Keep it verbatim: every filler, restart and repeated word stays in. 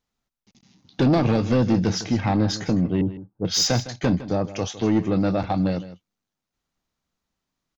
Dyma ryfedd i ddysgu hanes Cymru i'r set gyntaf dros ddwy flynedd a hanner.